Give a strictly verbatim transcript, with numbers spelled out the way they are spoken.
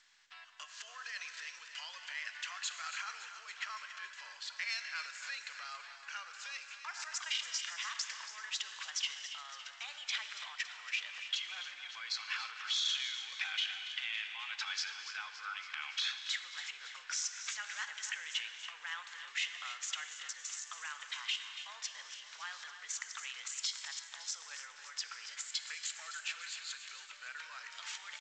Afford Anything with Paula Pant talks about how to avoid common pitfalls and how to think about how to think. Our first question is perhaps the cornerstone question of any type of entrepreneurship. Do you have any advice on how to pursue a passion and monetize it without burning out? Two of my favorite books sound rather discouraging around the notion of starting a business around a passion. Ultimately, while the risk is greatest, that's also where the rewards are greatest. Make smarter choices and build a better life. Afford